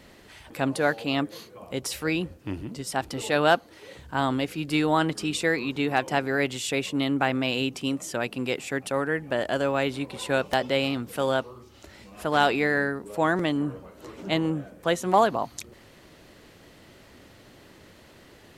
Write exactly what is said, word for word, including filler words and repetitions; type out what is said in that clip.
Come to our camp. It's free. Mm-hmm. Just have to show up. Um, if you do want a T-shirt, you do have to have your registration in by May eighteenth so I can get shirts ordered. But otherwise, you could show up that day and fill up, fill out your form and and play some volleyball.